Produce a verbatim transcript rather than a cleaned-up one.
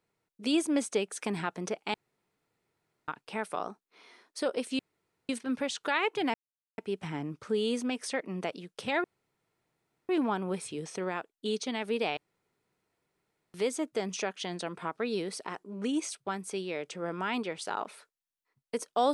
These mistakes can happen to anyone if you're not careful. So if you, you've been prescribed an EpiPen, please make certain that you carry one with you throughout each and every day. Visit the instructions on proper use at least once a year to remind yourself. It's also